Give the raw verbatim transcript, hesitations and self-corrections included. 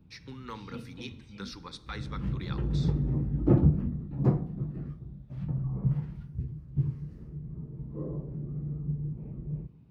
Un nombre finit de subespais vectorials.